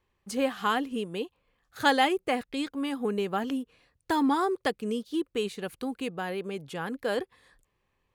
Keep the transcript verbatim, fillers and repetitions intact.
مجھے حال ہی میں خلائی تحقیق میں ہونے والی تمام تکنیکی پیش رفتوں کے بارے میں جان کر